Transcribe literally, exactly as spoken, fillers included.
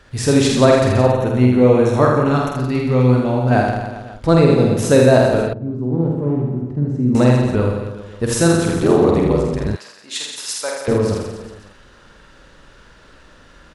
He said he should like to help the Negro. His heart went out to the Negro and all that. Plenty of them say that, but he was a little afraid of the Tennessee land bill. If Senator Dilworthy wasn't in it, he should suspect there was a